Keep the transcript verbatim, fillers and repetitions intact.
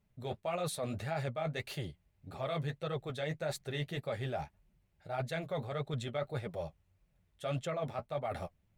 ଗୋପାଳ ସନ୍ଧ୍ୟା ହେବା ଦେଖି ଘର ଭିତରକୁ ଯାଇ ତା ସ୍ତ୍ରୀକି କହିଲା, ରାଜାଙ୍କ ଘରକୁ ଯିବାକୁ ହେବ, ଚଞ୍ଚଳ ଭାତ ବାଢ଼ ।